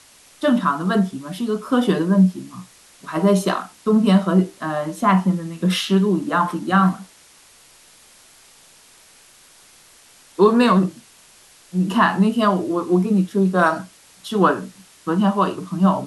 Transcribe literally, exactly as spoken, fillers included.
正常的问题吗？是一个科学的问题吗？我还在想，冬天和呃夏天的那个湿度一样不一样呢？我没有，你看那天我我我给你说一个，是我昨天和我一个朋友。